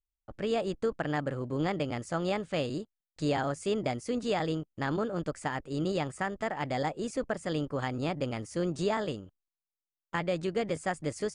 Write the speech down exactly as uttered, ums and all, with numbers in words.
Pria itu pernah berhubungan dengan Song Yanfei, Qiao Xin dan Sun Jialing, namun untuk saat ini yang santer adalah isu perselingkuhannya dengan Sun Jialing. Ada juga desas-desus